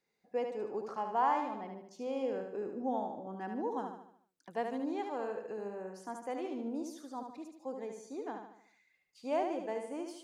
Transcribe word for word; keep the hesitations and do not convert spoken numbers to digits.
ça peut être au travail, en amitié euh, ou en, en amour, va venir euh, euh, s'installer une mise sous emprise progressive qui, elle, est basée sur